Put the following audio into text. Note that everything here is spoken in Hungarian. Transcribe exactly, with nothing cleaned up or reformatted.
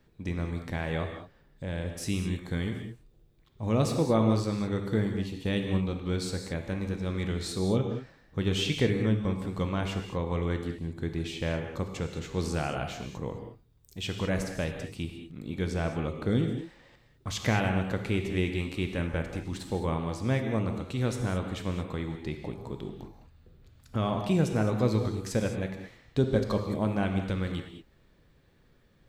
dinamikája című könyv, ahol azt fogalmazza meg a könyv, így, hogyha egy mondatba össze kell tenni, tehát amiről szól, hogy a sikerünk nagyban függ a másokkal való együttműködéssel kapcsolatos hozzáállásunkról. És akkor ezt fejti ki igazából a könyv. A skálának a két végén két embertípust fogalmaz meg, vannak a kihasználók és vannak a jótékonykodók. A kihasználók azok, akik szeretnek többet kapni annál, mint amennyit